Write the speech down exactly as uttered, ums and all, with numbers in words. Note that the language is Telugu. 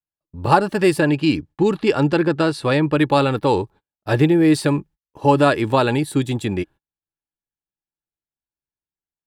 భారతదేశానికి పూర్తి అంతర్గత స్వయంపరిపాలనతో అధినివేశం హోదా ఇవ్వాలని సూచించింది.